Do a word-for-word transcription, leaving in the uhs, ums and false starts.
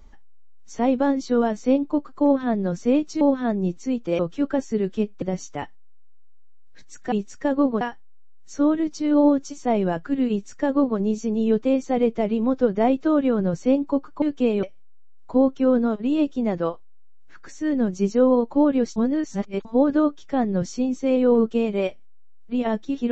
裁判所は宣告公判の正調判についてを許可する決定を出した。ふつかいつか午後、ソウル中央地裁は来るいつか午後にじに予定された李元大統領の宣告求刑を、公共の利益など、複数の事情を考慮し、オヌサへ報道機関の申請を受け入れ、李明弘